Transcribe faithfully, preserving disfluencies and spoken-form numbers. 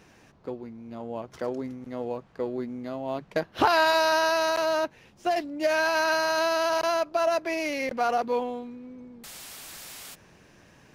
Going a waka, wing a waka, wing a waka. Ha! Senya! Bada bee, bada boom.